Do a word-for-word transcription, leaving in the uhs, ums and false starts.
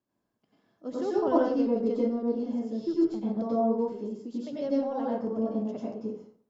Also, quality rabbit generally has a huge and adorable face, which make them more likable and attractive.